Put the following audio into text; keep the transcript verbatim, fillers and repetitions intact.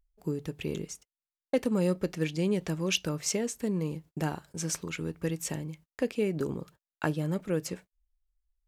какую-то прелесть. Это мое подтверждение того, что все остальные, да, заслуживают порицания, как я и думал, а я напротив.